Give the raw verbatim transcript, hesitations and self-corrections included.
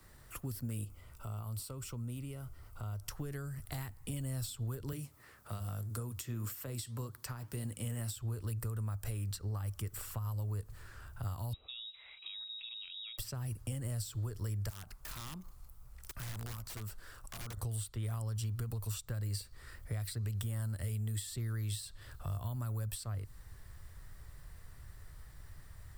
with me uh, on social media, uh, Twitter at N S Whitley. Uh, go to Facebook, type in N S Whitley, go to my page, like it, follow it. Uh, also, website N S Whitley dot com. I have lots of articles, theology, biblical studies. I actually began a new series uh, on my website